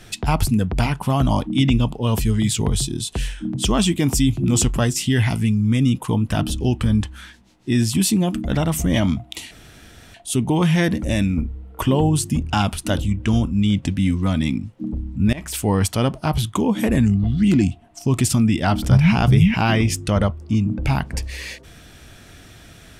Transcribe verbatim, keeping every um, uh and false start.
apps in the background are eating up all of your resources. So as you can see, no surprise here, having many Chrome tabs opened is using up a lot of RAM. So go ahead and close the apps that you don't need to be running. Next, for startup apps, go ahead and really focus on the apps that have a high startup impact.